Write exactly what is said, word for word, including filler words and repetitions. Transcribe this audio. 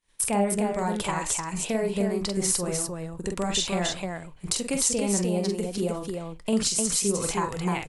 scattered them broadcast, and Harry hit into the soil with a brush harrow, and took his stand on the edge of the field, anxious to see what would happen next.